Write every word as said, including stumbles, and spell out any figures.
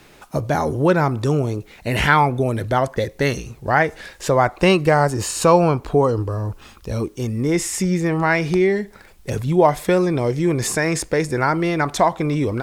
about what I'm doing and how I'm going about that thing, right? So I think, guys, it's so important, bro, that in this season right here, if you are feeling, or if you're in the same space that I'm in, I'm talking to you. I'm not